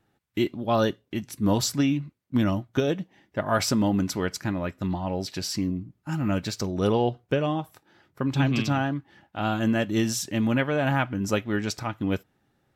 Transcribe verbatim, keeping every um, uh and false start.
it while it it's mostly, you know, good, there are some moments where it's kind of like the models just seem, I don't know, just a little bit off from time mm-hmm. to time. Uh, and that is, and whenever that happens, like we were just talking with